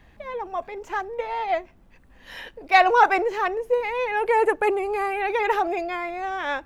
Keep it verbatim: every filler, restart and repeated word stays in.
แกลงมาเป็นฉันเด้แกลงมาเป็นฉันสิแล้วแกจะเป็นยังไงแล้วแกจะทำยังไงอะ